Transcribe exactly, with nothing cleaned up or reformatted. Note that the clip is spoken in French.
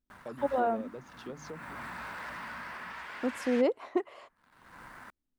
Pour, Qualifier la hem la situation. Motivé.